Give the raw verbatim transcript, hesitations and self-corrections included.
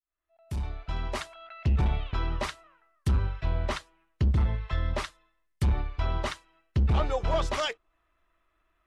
I'm the worst like